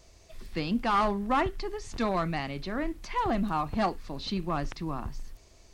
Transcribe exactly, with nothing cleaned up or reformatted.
think I'll write to the store manager and tell him how helpful she was to us.